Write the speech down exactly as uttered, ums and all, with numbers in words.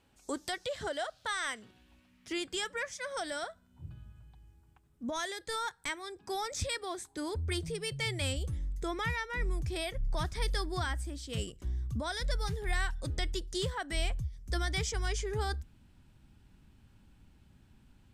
उत्तरटी hello पान। तृतीय प्रश्न हलो বলো তো এমন কোন সে বস্তু পৃথিবীতে নেই তোমার আমার মুখের কথাই তবু আছে সেই। বলো তো বন্ধুরা উত্তরটি কি হবে? তোমাদের সময় শুরু হচ্ছে।